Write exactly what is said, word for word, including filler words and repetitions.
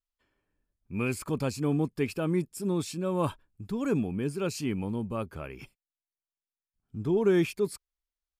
息子たちの持ってきたみっつの品はどれも珍しいものばかり。どれ一つ